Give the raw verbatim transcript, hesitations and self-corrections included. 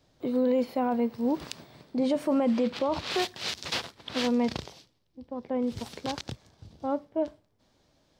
je voulais faire avec vous. Déjà, il faut mettre des portes. On va mettre une porte là, une porte là. Hop.